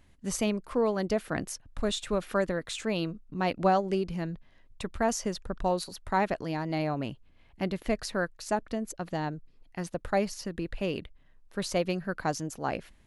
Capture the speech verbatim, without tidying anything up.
The same cruel indifference, pushed to a further extreme, might well lead him to press his proposals privately on Naomi, and to fix her acceptance of them as the price to be paid for saving her cousin's life.